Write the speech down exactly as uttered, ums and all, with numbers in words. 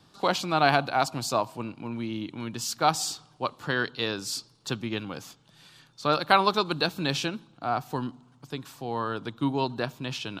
question that I had to ask myself when, when we when we discuss what prayer is to begin with. So I kind of looked up a definition uh, for I think for the Google definition